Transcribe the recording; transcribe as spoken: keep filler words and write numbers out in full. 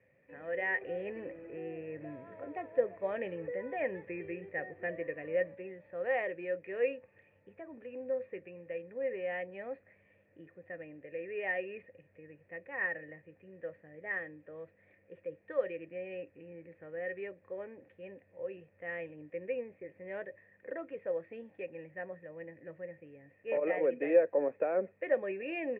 Ahora en eh, contacto con el intendente de esta pujante localidad del Soberbio, que hoy está cumpliendo setenta y nueve años, y justamente la idea es este, destacar los distintos adelantos, esta historia que tiene el Soberbio con quien hoy está en la intendencia, el señor Roque Sobocinski, a quien les damos los buenos, los buenos días. Hola, buen día, ¿cómo están? Pero muy bien,